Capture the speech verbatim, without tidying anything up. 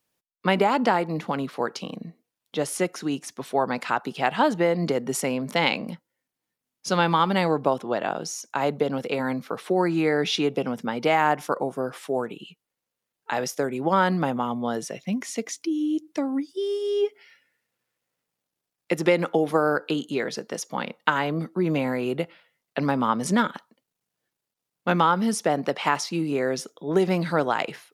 My dad died in twenty fourteen, just six weeks before my copycat husband did the same thing. So my mom and I were both widows. I had been with Erin for four years. She had been with my dad for over forty. I was thirty-one. My mom was, I think, sixty-three. It's been over eight years at this point. I'm remarried, and my mom is not. My mom has spent the past few years living her life,